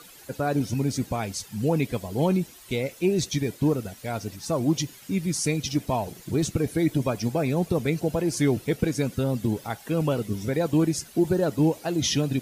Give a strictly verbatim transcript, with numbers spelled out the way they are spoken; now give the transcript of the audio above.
Secretários municipais Mônica Valoni, que é ex-diretora da Casa de Saúde, e Vicente de Paulo. O ex-prefeito Vadinho Baião também compareceu, representando a Câmara dos Vereadores, o vereador Alexandre